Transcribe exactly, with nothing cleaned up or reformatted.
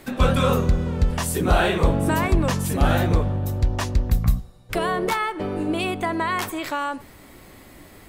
Poteau, c'est Maïmo, Maïmo, c'est Maïmo. Comme d'hab, mets ta matera.